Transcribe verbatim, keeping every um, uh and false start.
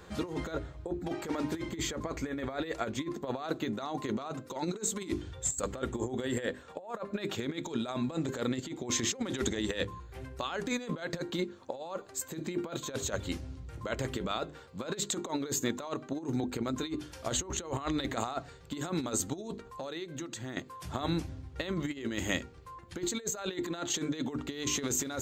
द्रोह कर उप मुख्यमंत्री की शपथ लेने वाले अजीत पवार के दांव के बाद कांग्रेस भी सतर्क हो गई है और अपने खेमे को लामबंद करने की कोशिशों में जुट गई है। पार्टी ने बैठक की और स्थिति पर चर्चा की। बैठक के बाद वरिष्ठ कांग्रेस नेता और पूर्व मुख्यमंत्री अशोक चौहान ने कहा कि हम मजबूत और एकजुट हैं, हम एमवीए में हैं। पिछले साल एकनाथ शिंदे गुट के शिवसेना